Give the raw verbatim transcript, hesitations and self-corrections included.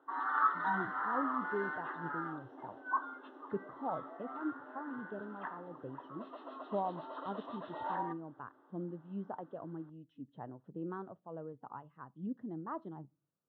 And how you do that within yourself. Because if I'm currently getting my validation from other people patting me on back, from the views that I get on my YouTube channel, for the amount of followers that I have, you can imagine I've